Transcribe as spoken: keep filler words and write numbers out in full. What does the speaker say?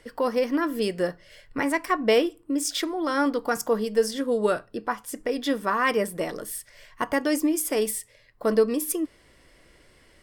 correr na vida, mas acabei me estimulando com as corridas de rua e participei de várias delas, até dois mil e seis, quando eu me senti